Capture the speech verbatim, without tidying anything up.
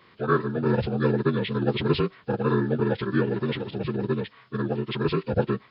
poner el nombre de la gastronomía de Valdepeñas en el lugar que se merece, para poner el nombre de la hostelería de Valdepeñas y la restauración de Valdepeñas en el lugar que se merece, aparte